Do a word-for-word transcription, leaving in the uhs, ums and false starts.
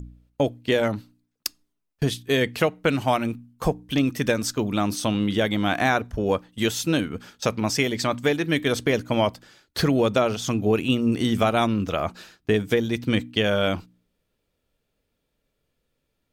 Och eh, eh, kroppen har en koppling till den skolan som Yagima är på just nu. Så att man ser liksom att väldigt mycket av spelet kommer att trådar som går in i varandra. Det är väldigt mycket